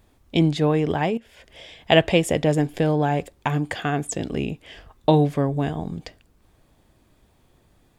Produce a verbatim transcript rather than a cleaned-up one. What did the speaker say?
enjoy life at a pace that doesn't feel like I'm constantly overwhelmed.